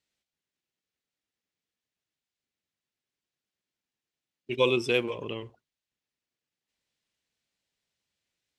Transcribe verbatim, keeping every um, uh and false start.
Die Rolle selber, oder?